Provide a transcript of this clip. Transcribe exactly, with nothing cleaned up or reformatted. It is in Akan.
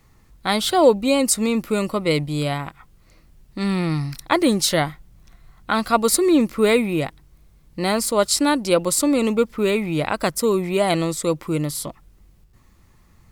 Anhwɛ obi antumi mpue nkɔ baabia. Hmm, adenkyira. Anka bosome mpue awia. Nanso ɔkyena de bosome no bepue awia akata owia ɛno nso apue no so.